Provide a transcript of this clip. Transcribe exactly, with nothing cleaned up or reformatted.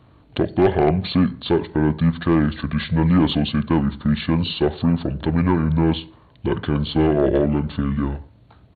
Doctor Harms said such palliative care is traditionally associated with patients suffering from terminal illness like cancer or organ failure.